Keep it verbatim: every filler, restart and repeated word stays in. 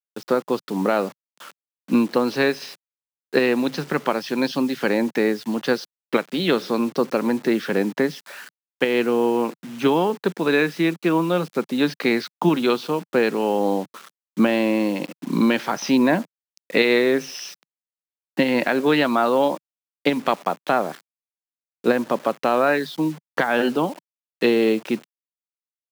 estoy acostumbrado. Entonces, eh, muchas preparaciones son diferentes, muchos platillos son totalmente diferentes, pero yo te podría decir que uno de los platillos que es curioso, pero me, me fascina, es eh, algo llamado empapatada. La empapatada es un caldo eh, que